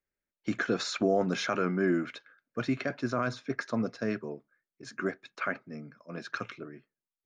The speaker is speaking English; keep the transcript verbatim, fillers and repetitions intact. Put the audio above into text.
He could have sworn the shadow moved, but he kept his eyes fixed on the table, his grip tightening on his cutlery.